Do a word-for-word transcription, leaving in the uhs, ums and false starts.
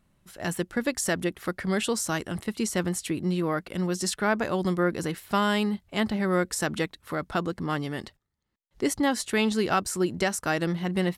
as the perfect subject for a commercial site on fifty-seventh Street in New York and was described by Oldenburg as a fine, anti-heroic subject for a public monument. This now strangely obsolete desk item had been a